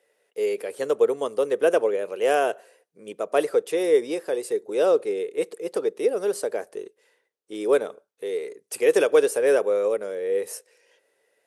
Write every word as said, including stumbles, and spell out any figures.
eh, canjeando por un montón de plata, porque en realidad mi papá le dijo, che, vieja, le dice, cuidado que esto, esto que te dieron no lo sacaste. Y bueno, eh, si querés te la cuento esa anécdota, porque bueno, es...